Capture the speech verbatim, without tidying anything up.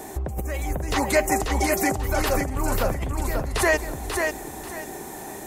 You get it, you get it, that's a loser.